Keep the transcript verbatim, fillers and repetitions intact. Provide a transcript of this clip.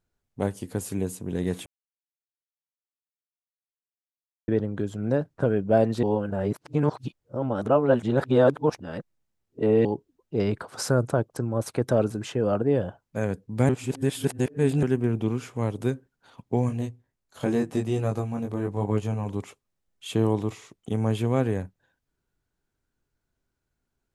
Belki Casillas'ı bile geç. Benim gözümde. Tabii bence o layık yine o ama Ravraci'yle Geyad boş layık. Ee, o e, kafasına taktığı maske tarzı bir şey vardı ya. Evet, ben Deşrej'in öyle bir duruş vardı. O hani kale dediğin adam hani böyle babacan olur, şey olur imajı var ya.